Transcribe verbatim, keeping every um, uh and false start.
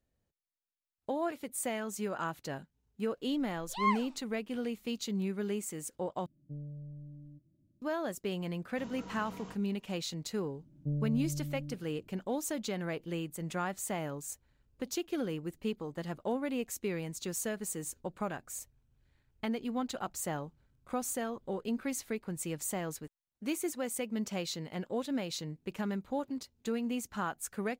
Or if it's sales you're after, your emails will need to regularly feature new releases or offers. As well as being an incredibly powerful communication tool, when used effectively it can also generate leads and drive sales, particularly with people that have already experienced your services or products, and that you want to upsell, cross-sell or increase frequency of sales with. This is where segmentation and automation become important. Doing these parts correctly